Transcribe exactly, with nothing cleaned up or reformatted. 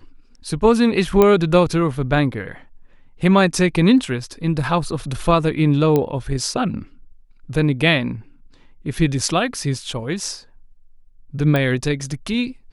Supposing it were the daughter of a banker, he might take an interest in the house of the father-in-law of his son. Then again, if he dislikes his choice, the mayor takes the key